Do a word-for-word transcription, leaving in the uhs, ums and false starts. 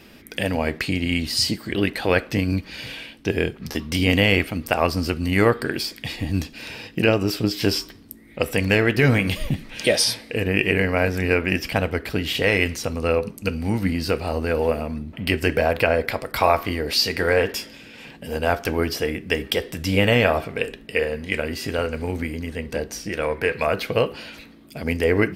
N Y P D secretly collecting the the D N A from thousands of New Yorkers. And, you know, this was just a thing they were doing. Yes. And it, it reminds me of, it's kind of a cliche in some of the, the movies of how they'll um, give the bad guy a cup of coffee or a cigarette, and then afterwards they, they get the D N A off of it. And, you know, you see that in a movie and you think that's, you know, a bit much. Well, I mean, they were